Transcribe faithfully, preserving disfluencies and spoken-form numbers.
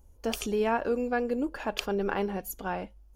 dass Lea irgendwann genug hat von dem Einheitsbrei.